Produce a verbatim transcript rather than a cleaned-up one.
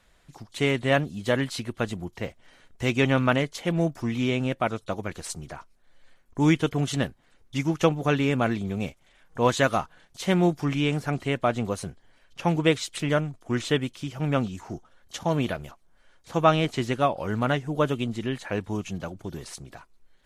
국채에 대한 이자를 지급하지 못해 백여 년 만에 채무 불이행에 빠졌다고 밝혔습니다. 로이터 통신은 미국 정부 관리의 말을 인용해 러시아가 채무 불이행 상태에 빠진 것은 천구백십칠 년 볼셰비키 혁명 이후 처음이라며 서방의 제재가 얼마나 효과적인지를 잘 보여준다고 보도했습니다.